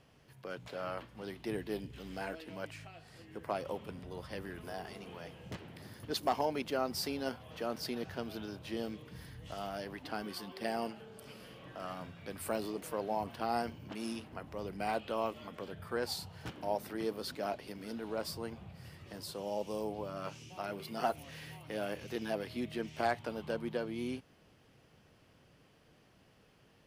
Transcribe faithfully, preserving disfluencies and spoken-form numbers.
but uh, whether he did or didn't doesn't matter too much. He'll probably open a little heavier than that anyway. This is my homie John Cena. John Cena comes into the gym uh, every time he's in town. Um, been friends with him for a long time. Me, my brother Mad Dog, my brother Chris, all three of us got him into wrestling. And so although uh, I was not, uh, I didn't have a huge impact on the W W E,